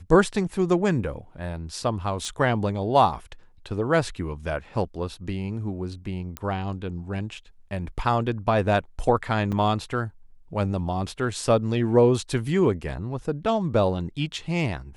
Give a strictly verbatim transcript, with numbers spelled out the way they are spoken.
bursting through the window and somehow scrambling aloft to the rescue of that helpless being who was being ground and wrenched and pounded by that porcine monster, when the monster suddenly rose to view again with a dumbbell in each hand